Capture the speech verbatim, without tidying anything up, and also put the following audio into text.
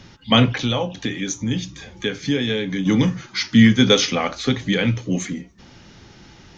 Man glaubte es nicht, der vierjährige Junge spielte das Schlagzeug wie ein Profi.